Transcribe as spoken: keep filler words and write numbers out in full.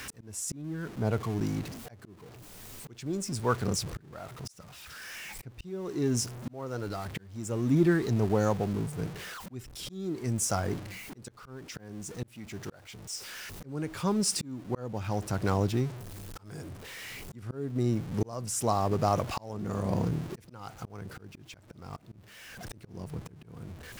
and the senior medical lead at Google, which means he's working on some pretty radical stuff. Kapil is more than a doctor. He's a leader in the wearable movement with keen insight into current trends and future directions. And when it comes to wearable health technology, I'm in. You've heard me love slob about Apollo Neuro, and if not, I want to encourage you to check them out. And I think you'll love what they're doing.